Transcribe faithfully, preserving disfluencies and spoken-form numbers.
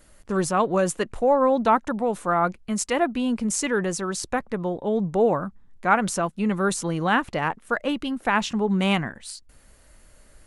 The result was that poor old Doctor Bullfrog, instead of being considered as a respectable old boar, got himself universally laughed at for aping fashionable manners.